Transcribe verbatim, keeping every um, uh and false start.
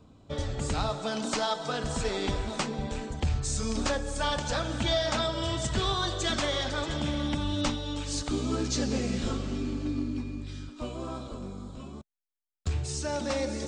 सावन सा बरसे सूरज सा चमके हम स्कूल चले हम स्कूल चले हम सवेरे